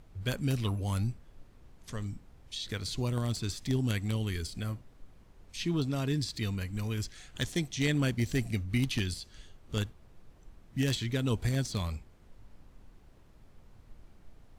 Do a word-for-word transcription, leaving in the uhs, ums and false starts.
Bette Midler won from, she's got a sweater on, says Steel Magnolias. Now, she was not in Steel Magnolias. I think Jan might be thinking of Beaches, but yeah, she's got no pants on.